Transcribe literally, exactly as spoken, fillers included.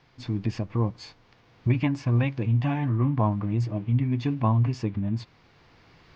To this approach, we can select the entire room boundaries or individual boundary segments